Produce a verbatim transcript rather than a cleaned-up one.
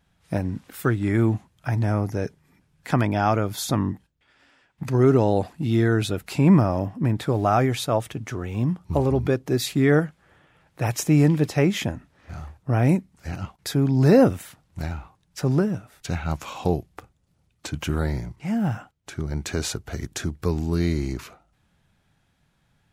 And for you, I know that coming out of some brutal years of chemo, I mean, to allow yourself to dream mm-hmm. a little bit this year, that's the invitation, yeah. right? Yeah. To live. Yeah. To live. To have hope, to dream. Yeah. To anticipate, to believe.